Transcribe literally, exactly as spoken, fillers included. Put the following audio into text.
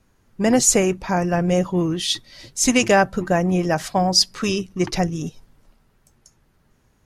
Menacé par l'Armée rouge, Silega peut gagner la France puis l'Italie.